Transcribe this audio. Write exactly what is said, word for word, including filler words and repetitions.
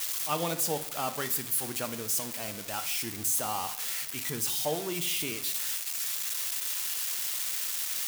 I want to talk uh, briefly before we jump into the song game about Shooting Star, because holy shit,